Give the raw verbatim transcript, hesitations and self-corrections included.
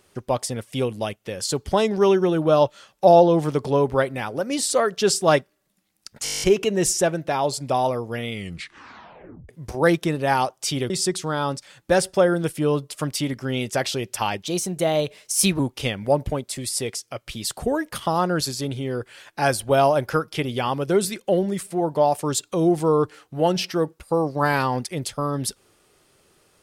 bucks in a field like this. So playing really, really well all over the globe right now. Let me start just like taking this seven thousand dollars range, breaking it out. Tee to six rounds, best player in the field from tee to green. It's actually a tie. Jason Day, Siwoo Kim, one point two six apiece. Corey Connors is in here as well, and Kurt Kitayama. Those are the only four golfers over one stroke per round in terms